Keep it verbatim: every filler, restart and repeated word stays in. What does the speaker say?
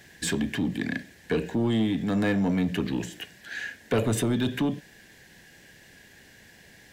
solitudine, per cui non è il momento giusto. Per questo video è tutto.